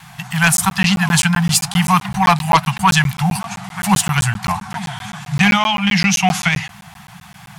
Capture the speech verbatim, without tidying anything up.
et la stratégie des nationalistes qui votent pour la droite au troisième tour fausse le résultat. Dès lors, les jeux sont faits.